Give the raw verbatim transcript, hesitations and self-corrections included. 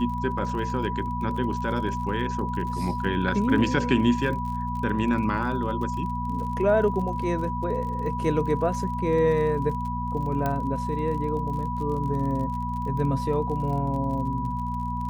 te pasó eso de que no te gustara después o que como que las sí. premisas que inician terminan mal o algo así? Claro, como que después, es que lo que pasa es que de, como la, la serie llega a un momento donde es demasiado como